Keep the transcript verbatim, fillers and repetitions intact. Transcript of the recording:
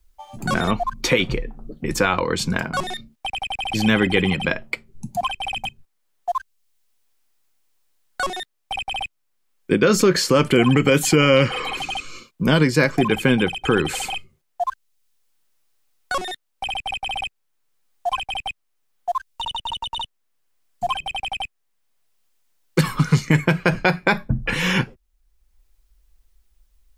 Now, take it. It's ours now. He's never getting it back. It does look slept in, but that's, uh, not exactly definitive proof.